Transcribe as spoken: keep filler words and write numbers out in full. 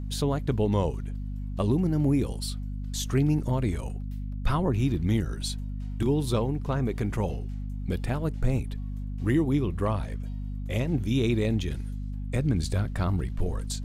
selectable mode, aluminum wheels, streaming audio, power heated mirrors, dual zone climate control, metallic paint, rear wheel drive, and V eight engine. Edmunds dot com reports,